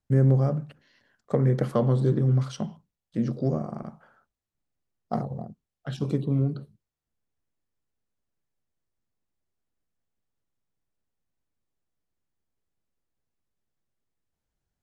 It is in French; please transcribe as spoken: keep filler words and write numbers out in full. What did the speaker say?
mémorables, comme les performances de Léon Marchand, qui du coup a, a, a choqué tout le monde.